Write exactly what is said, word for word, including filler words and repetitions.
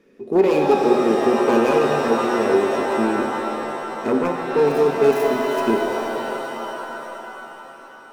Procura aí depois no YouTube, tá lá na isso aqui. É uma coisa desse tipo.